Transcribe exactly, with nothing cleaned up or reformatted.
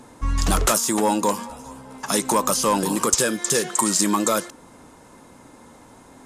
na kasi uongo haikuwa kasongo. Niko tempted kuzima ngati